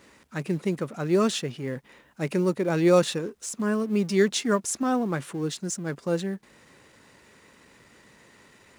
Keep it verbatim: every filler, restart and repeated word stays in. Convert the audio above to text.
I can think of Alyosha here. I can look at Alyosha. Smile at me, dear. Cheer up. Smile at my foolishness and my pleasure.